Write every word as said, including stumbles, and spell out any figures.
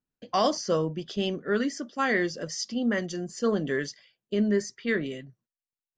They also became early suppliers of steam engine cylinders in this period.